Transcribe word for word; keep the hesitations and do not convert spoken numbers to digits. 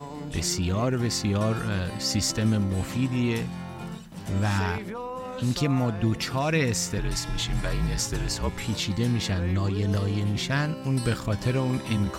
بسیار بسیار سیستم مفیدیه و اینکه ما دوچار استرس میشیم و این استرس ها پیچیده میشن، نایه نایه میشن، اون به خاطر اون